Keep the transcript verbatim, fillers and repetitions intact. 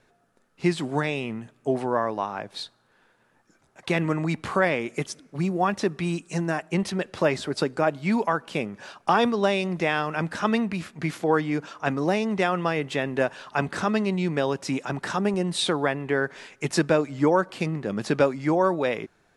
His reign over our lives. Again, when we pray, it's we want to be in that intimate place where it's like, God, you are king. I'm laying down, I'm coming be- before you. I'm laying down my agenda. I'm coming in humility. I'm coming in surrender. It's about your kingdom. It's about your way.